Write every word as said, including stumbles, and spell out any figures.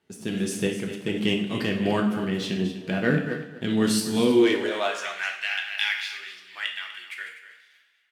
It's the mistake of thinking, okay, more information is better, and we're slowly realizing that that actually might not be true.